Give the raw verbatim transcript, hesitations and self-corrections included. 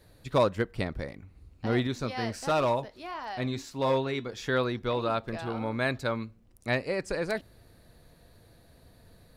you call it drip campaign. Where uh, you do something yeah, subtle, the, yeah. and you slowly but surely build up into go. a momentum. And it's, it's actually